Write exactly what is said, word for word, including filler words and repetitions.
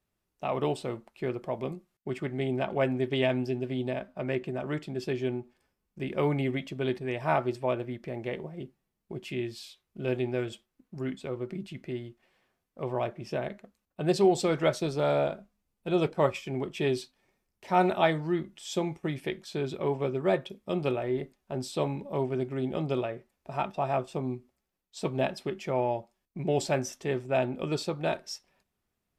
That would also cure the problem, which would mean that when the V Ms in the V net are making that routing decision, the only reachability they have is via the V P N gateway, which is learning those routes over B G P, over IPsec. And this also addresses uh, another question, which is, can I route some prefixes over the red underlay and some over the green underlay? Perhaps I have some subnets which are more sensitive than other subnets.